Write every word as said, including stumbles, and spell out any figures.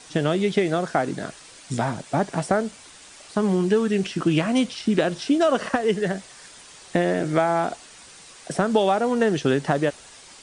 چناییه که اینا رو خریدن و بعد اصلا اصلا مونده بودیم چی یعنی چی بر چی اینا رو خریدن و اصلا باورمون نمیشد. طبیعت